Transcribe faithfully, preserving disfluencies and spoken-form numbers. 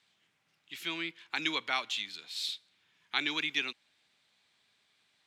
You feel me? I knew about Jesus. I knew what he did on